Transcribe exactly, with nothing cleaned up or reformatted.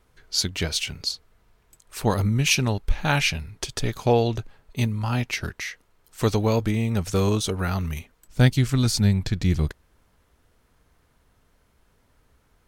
Suggestions. For a missional passion to take hold in my church, for the well-being of those around me. Thank you for listening to Devo.